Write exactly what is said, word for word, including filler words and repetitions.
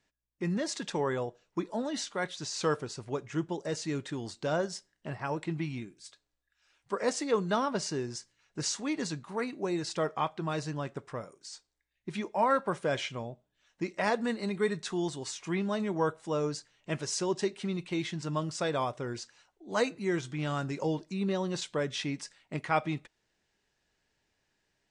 In this tutorial, we only scratch the surface of what Drupal S E O Tools does and how it can be used. For S E O novices, the suite is a great way to start optimizing like the pros. If you are a professional, the admin integrated tools will streamline your workflows and facilitate communications among site authors light years beyond the old emailing of spreadsheets and copying.